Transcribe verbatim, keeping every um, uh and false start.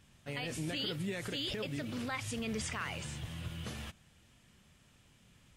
I see. Yeah, see, it's you. a blessing in disguise.